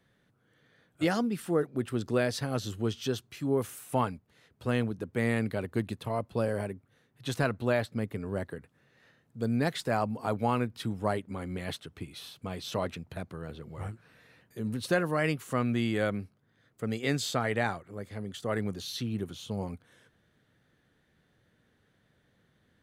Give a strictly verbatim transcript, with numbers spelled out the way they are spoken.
The album before it, which was Glass Houses, was just pure fun. Playing with the band, got a good guitar player, had a, just had a blast making the record. The next album, I wanted to write my masterpiece, my Sergeant Pepper, as it were. Right. And instead of writing from the um, from the inside out, like having starting with a seed of a song,